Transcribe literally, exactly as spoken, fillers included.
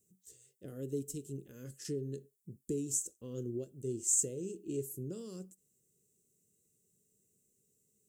Are they taking action based on what they say? If not,